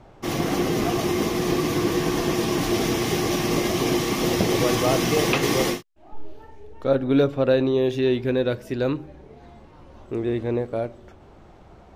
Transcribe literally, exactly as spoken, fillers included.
কাঠগুলো ফরাই নিয়ে এসে এইখানে রাখছিলাম, এইখানে কাঠ